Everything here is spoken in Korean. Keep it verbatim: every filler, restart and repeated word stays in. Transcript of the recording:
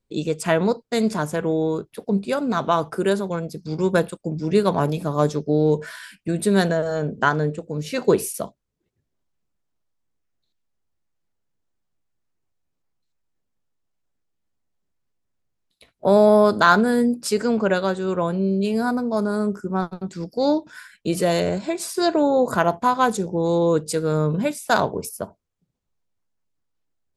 이게 잘못된 자세로 조금 뛰었나 봐. 그래서 그런지 무릎에 조금 무리가 많이 가가지고 요즘에는 나는 조금 쉬고 있어. 어, 나는 지금 그래가지고 러닝 하는 거는 그만두고 이제 헬스로 갈아타가지고 지금 헬스하고 있어.